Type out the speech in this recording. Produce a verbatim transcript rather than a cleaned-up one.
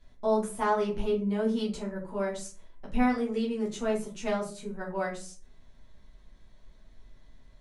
Old Sally paid no heed to her course, apparently leaving the choice of trails to her horse.